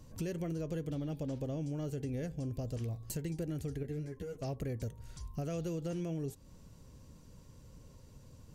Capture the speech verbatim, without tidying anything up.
Clear பண்ணதுக்கப்புறம் இப்போ நம்ம என்ன பண்ண போகிறோம், மூணாவது செட்டிங்கை ஒன்று பார்த்துடலாம். செட்டிங் பேர் நான் சொல்லிட்டு கேட்டீங்கன்னா நெட்வொர்க் ஆப்ரேட்டர். அதாவது உதாரணமாக உங்களுக்கு